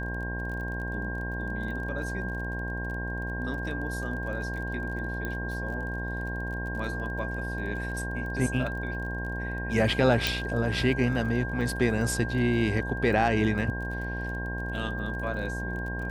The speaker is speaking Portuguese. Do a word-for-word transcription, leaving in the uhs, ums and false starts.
do, do menino, parece que não tem emoção, parece que aquilo que ele fez foi só mais uma quarta-feira, assim, sim. Sabe? E acho que ela, ela chega ainda meio com uma esperança de recuperar ele, né? Aham, uhum, parece mesmo.